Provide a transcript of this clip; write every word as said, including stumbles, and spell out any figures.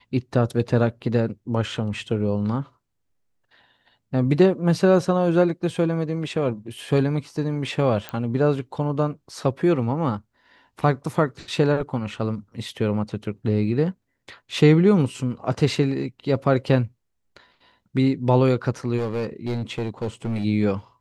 İttihat ve Terakki'den başlamıştır yoluna. Yani bir de mesela sana özellikle söylemediğim bir şey var. Söylemek istediğim bir şey var. Hani birazcık konudan sapıyorum ama farklı farklı şeyler konuşalım istiyorum Atatürk'le ilgili. Şey biliyor musun? Ateşelik yaparken bir baloya katılıyor ve Yeniçeri kostümü giyiyor.